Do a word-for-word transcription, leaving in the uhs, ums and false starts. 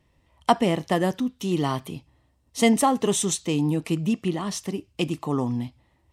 aperta da tutti i lati, senz'altro sostegno che di pilastri e di colonne.